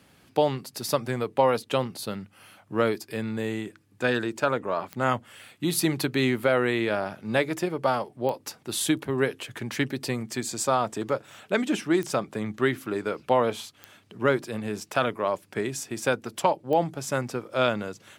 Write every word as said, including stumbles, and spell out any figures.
respond to something that Boris Johnson wrote in the Daily Telegraph. Now, you seem to be very uh, negative about what the super rich are contributing to society, but let me just read something briefly that Boris wrote in his Telegraph piece. He said the top one percent of earners